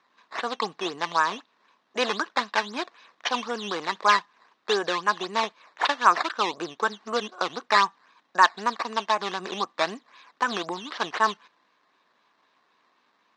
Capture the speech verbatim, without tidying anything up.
so với cùng kỳ năm ngoái. Đây là mức tăng cao nhất trong hơn mười năm qua. Từ đầu năm đến nay, giá gạo xuất khẩu bình quân luôn ở mức cao, đạt năm trăm năm mươi ba đô la Mỹ một tấn, tăng mười bốn phần trăm